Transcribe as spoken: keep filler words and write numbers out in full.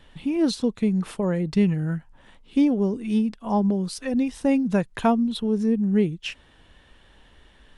he is looking for a dinner. He will eat almost anything that comes within reach.